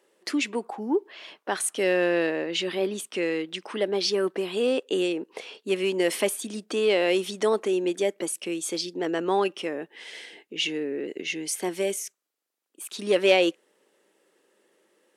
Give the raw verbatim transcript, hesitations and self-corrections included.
touche beaucoup parce que je réalise que du coup la magie a opéré et il y avait une facilité euh, évidente et immédiate parce qu'il s'agit de ma maman et que je, je savais ce, ce qu'il y avait à écouter.